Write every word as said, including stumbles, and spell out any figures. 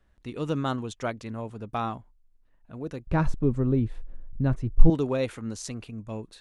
The other man was dragged in over the bow, and with a gasp of relief, Natty pulled away from the sinking boat.